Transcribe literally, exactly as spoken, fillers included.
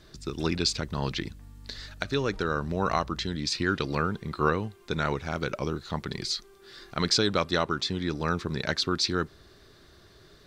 the latest technology. I feel like there are more opportunities here to learn and grow than I would have at other companies. I'm excited about the opportunity to learn from the experts here.